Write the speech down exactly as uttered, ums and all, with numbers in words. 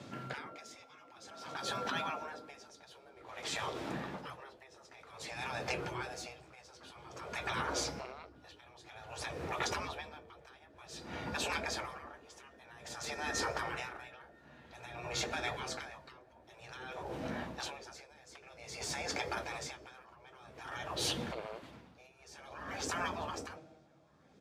Claro que sí. Bueno, pues en esta ocasión traigo algunas piezas que son de mi colección. Algunas piezas que considero de tipo A, es decir, piezas que son bastante claras. Esperemos que les guste. Lo que estamos viendo en pantalla, pues, es una que se logró registrar en la ex hacienda de Santa María Regla, en el municipio de Huasca de Ocampo, en Hidalgo. Es una ex hacienda del siglo dieciséis que pertenecía a Pedro Romero de Terreros. Y se logró registrar una voz bastante